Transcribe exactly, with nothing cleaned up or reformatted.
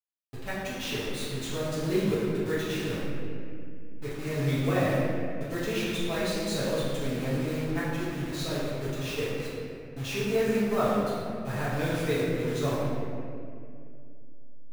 Captured ships instructed leeward the British fleet. If the enemy were, the British must place themselves between the enemy and captured and disabled British ships, and should the enemy float, I have no fear of the result.